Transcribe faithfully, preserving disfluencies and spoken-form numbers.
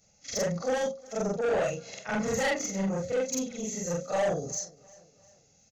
the gold for the boy, and presented him with fifty pieces of gold.